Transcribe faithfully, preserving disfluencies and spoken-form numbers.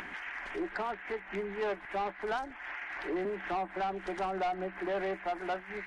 Et quand cette lumière chancellante, et une chancelante que dans l'âme éclairée par la vie